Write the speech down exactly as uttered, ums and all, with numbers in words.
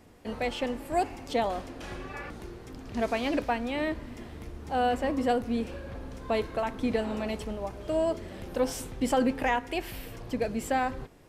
dan passion fruit gel. Harapannya kedepannya uh, saya bisa lebih baik lagi dalam manajemen waktu, terus bisa lebih kreatif, juga bisa